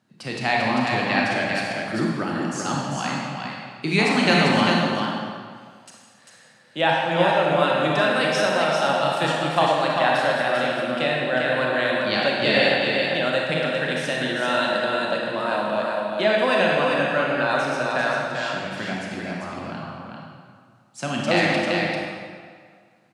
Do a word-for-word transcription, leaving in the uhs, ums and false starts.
to tag along to a Dad's group run at some point. Have you guys only done the one? Yeah, we only done one. We've done like some uh, official, we call them like Dad's running weekend, where everyone ran. Yeah, like, yeah, yeah, yeah. You know, they picked a pretty steady run and then like a mile. But yeah, we've only done one and run miles in town. I forgot to do that one. Someone tagged. tagged.